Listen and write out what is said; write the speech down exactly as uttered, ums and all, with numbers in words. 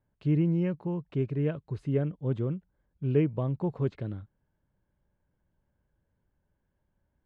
ᱠᱤᱨᱤᱧᱤᱭᱟᱹ ᱠᱚ ᱠᱮᱠ ᱨᱮᱭᱟᱜ ᱠᱩᱥᱤᱭᱟᱱ ᱳᱡᱚᱱ ᱞᱟᱹᱭ ᱵᱟᱝ ᱠᱚ ᱠᱷᱚᱡ ᱠᱟᱱᱟ ᱾